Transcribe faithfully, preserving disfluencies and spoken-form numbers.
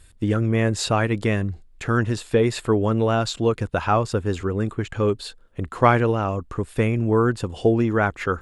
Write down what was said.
The young man sighed again, turned his face for one last look at the house of his relinquished hopes, and cried aloud profane words of holy rapture.